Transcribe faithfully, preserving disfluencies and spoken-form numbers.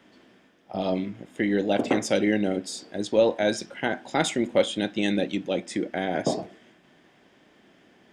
um, for your left-hand side of your notes, as well as the classroom question at the end that you'd like to ask.